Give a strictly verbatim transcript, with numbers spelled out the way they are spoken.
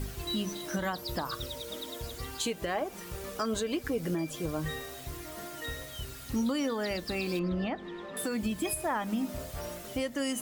Икрота. Читает Анжелика Игнатьева. Было это или нет, судите сами. Эту